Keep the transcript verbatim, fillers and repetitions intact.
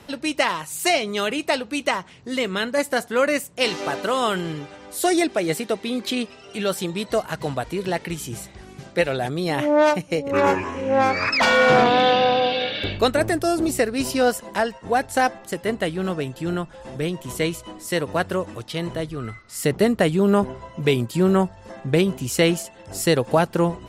Lupita, señorita Lupita, le manda estas flores el patrón. Soy el payasito Pinchi y los invito a combatir la crisis. Pero la mía. Contraten todos mis servicios al WhatsApp setenta y uno veintiuno veintiséis cero cuatro ochenta y uno. setenta y uno veintiuno veintiséis cero cuatro